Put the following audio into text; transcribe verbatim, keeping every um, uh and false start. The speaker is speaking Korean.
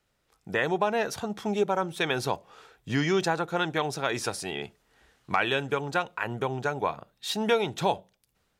네모반에 선풍기 바람 쐬면서 유유자적하는 병사가 있었으니 말년병장 안병장과 신병인 저